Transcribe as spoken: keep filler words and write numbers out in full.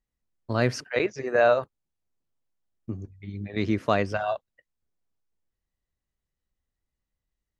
Life's crazy though. Maybe, maybe he flies out.